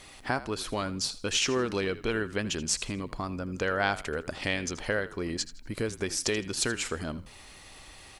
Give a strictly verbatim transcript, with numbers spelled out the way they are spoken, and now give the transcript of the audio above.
Hapless ones, assuredly a bitter vengeance came upon them thereafter at the hands of Heracles, because they stayed the search for him.